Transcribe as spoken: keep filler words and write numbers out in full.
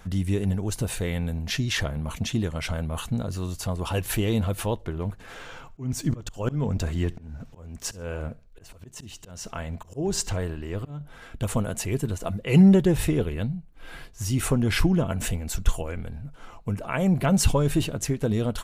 die wir in den Osterferien einen Skischein machten, Skilehrerschein machten, also sozusagen so halb Ferien, halb Fortbildung, uns über Träume unterhielten. Und äh, es war witzig, dass ein Großteil der Lehrer davon erzählte, dass am Ende der Ferien sie von der Schule anfingen zu träumen. Und ein ganz häufig erzählter Lehrer